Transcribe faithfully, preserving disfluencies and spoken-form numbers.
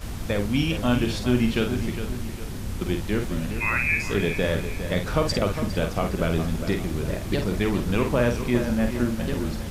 that we understood each other a bit different. Say that that, that Cub Scout troop that I talked about is indicative of that, because there was middle class kids in that troop, and there was